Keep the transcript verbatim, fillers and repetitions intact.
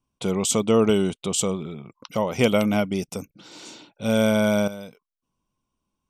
och så dör det ut och så, ja, hela den här biten. Eh,